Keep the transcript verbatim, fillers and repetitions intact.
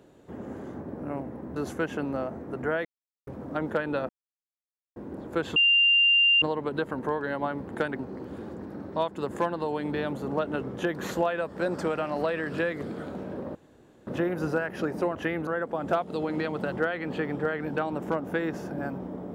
You know, just fishing the, the drag. I'm kind of fishing a little bit different program. I'm kind of off to the front of the wing dams and letting the jig slide up into it on a lighter jig. James is actually throwing James right up on top of the wing dam with that dragon jig and dragging it down the front face. And